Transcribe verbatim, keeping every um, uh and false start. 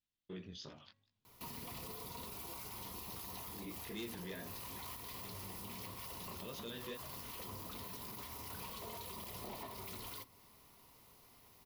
كوميدي بصراحة. كريتيف يعني. خلاص خلينا